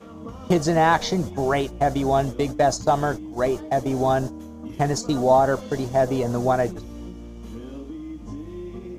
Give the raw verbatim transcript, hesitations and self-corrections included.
Kids in Action, great heavy one. Big Best Summer, great heavy one. Tennessee Water, pretty heavy. And the one I just